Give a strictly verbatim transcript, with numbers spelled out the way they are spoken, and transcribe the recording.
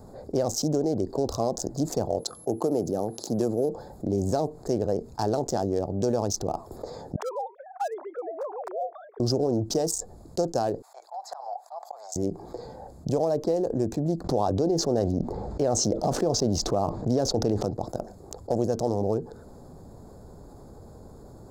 et ainsi donner des contraintes différentes aux comédiens qui devront les intégrer à l'intérieur de leur histoire. Nous jouerons une pièce totale et entièrement improvisée, durant laquelle le public pourra donner son avis et ainsi influencer l'histoire via son téléphone portable. On vous attend nombreux.